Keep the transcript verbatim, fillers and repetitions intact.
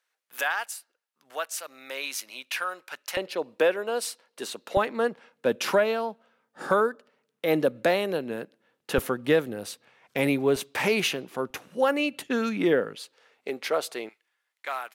That's what's amazing. He turned potential bitterness, disappointment, betrayal, hurt, and abandonment to forgiveness. And he was patient for twenty-two years in trusting God